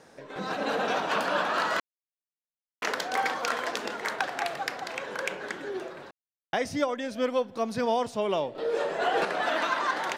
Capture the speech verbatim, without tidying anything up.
ऐसी ऑडियंस मेरे को कम से कम और सौ लाओ।